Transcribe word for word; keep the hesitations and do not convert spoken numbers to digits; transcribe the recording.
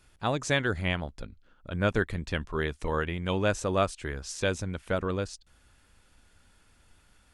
Alexander Hamilton, another contemporary authority no less illustrious, says in The Federalist,